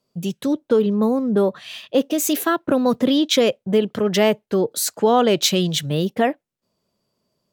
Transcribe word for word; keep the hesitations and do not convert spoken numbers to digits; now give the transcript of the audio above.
di tutto il mondo e che si fa promotrice del progetto Scuole Changemaker?